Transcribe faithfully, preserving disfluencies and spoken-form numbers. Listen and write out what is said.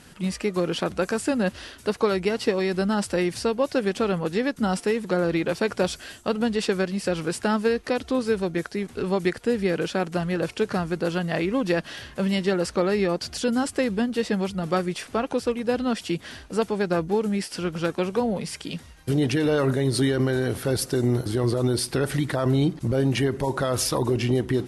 Glińskiego Ryszarda Kasyny, to w kolegiacie o jedenastej. W sobotę wieczorem o dziewiętnastej w Galerii Refektarz odbędzie się wernisaż wystawy Kartuzy w, obiektyw w obiektywie Ryszarda Mielewczyka Wydarzenia i ludzie. W niedzielę z kolei od trzynastej będzie się można bawić w Parku Solidarności, zapowiada burmistrz Grzegorz Gołuński. W niedzielę organizujemy festyn związany z treflikami. Będzie pokaz o godzinie piętnastej